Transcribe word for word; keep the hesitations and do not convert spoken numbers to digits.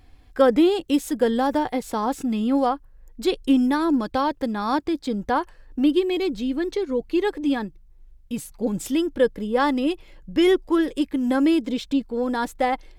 कदें इस गल्ला दा ऐह्सास नेईं होआ जे इन्ना मता तनाऽ ते चिंता मिगी मेरे जीवन च रोकी रखदियां न। इस कौंसलिङ प्रक्रिया ने बिलकुल इक नमें द्रिश्टीकोण आस्तै